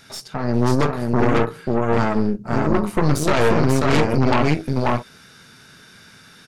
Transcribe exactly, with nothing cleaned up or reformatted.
time. We look time. for, look for, um, um, look for Messiah, and we wait and watch and watch.